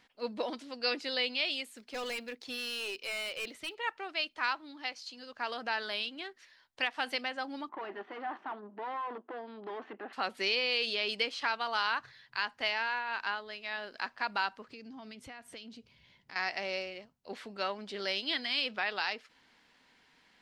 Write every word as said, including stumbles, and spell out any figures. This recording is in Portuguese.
O bom do fogão de lenha é isso, porque eu lembro que é, eles sempre aproveitavam um restinho do calor da lenha pra fazer mais alguma coisa, seja assar um bolo, pôr um doce pra fazer, e aí deixava lá até a, a lenha acabar, porque normalmente você acende a- é, o fogão de lenha, né, e vai lá e